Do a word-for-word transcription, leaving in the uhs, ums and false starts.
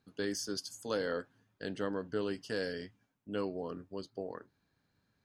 bassist Flare and drummer Billy Kay, no one was born.